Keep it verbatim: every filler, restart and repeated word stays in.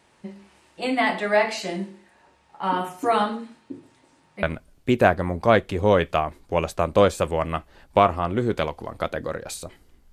in that direction uh, from. Pitääkö mun kaikki hoitaa puolestaan toissa vuonna parhaan lyhytelokuvan kategoriassa?